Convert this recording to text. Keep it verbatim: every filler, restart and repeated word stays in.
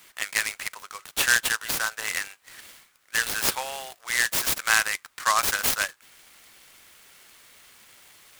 and getting people to go to church every Sunday, and there's this whole weird systematic process that